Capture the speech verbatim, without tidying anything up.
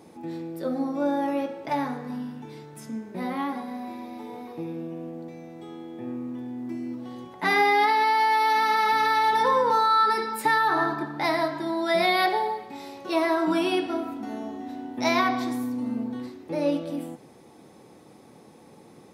Don't worry about me tonight. I don't wanna talk about the weather. Yeah, we both know that just won't make you